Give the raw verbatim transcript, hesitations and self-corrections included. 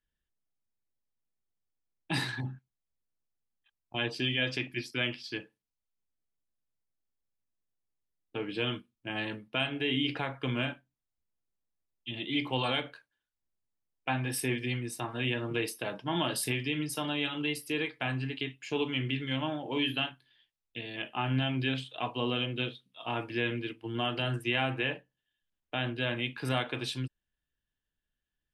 Her şeyi gerçekleştiren kişi. Tabii canım. Yani ben de ilk hakkımı e, ilk olarak ben de sevdiğim insanları yanımda isterdim. Ama sevdiğim insanları yanımda isteyerek bencillik etmiş olur muyum bilmiyorum ama o yüzden e, annemdir, ablalarımdır, abilerimdir bunlardan ziyade ben de hani kız arkadaşımı